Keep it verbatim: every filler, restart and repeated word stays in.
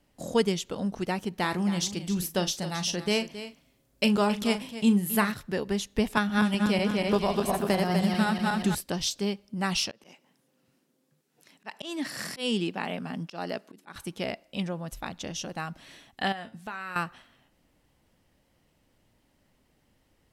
خودش به اون کودک درونش که دوست داشته نشده، انگار که این زخم به بهش بفهمونه که بابا فلانی هم دوست داشته نشده. و این خیلی برای من جالب بود وقتی که این رو متوجه شدم. و